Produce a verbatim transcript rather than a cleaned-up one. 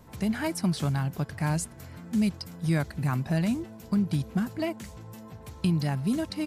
den Heizungsjournal-Podcast mit Jörg Gamperling und Dietmar Bleck in der Winothek